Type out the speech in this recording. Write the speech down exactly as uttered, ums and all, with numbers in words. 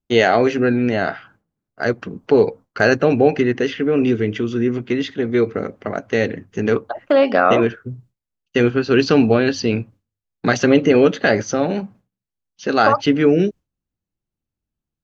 que é álgebra linear. Aí, pô, pô, o cara é tão bom que ele até escreveu um livro, a gente usa o livro que ele escreveu pra, pra matéria, entendeu? Que Tem legal. os, tem os professores que são bons assim. Mas também tem outros, cara, que são, sei lá, Qual, tive um.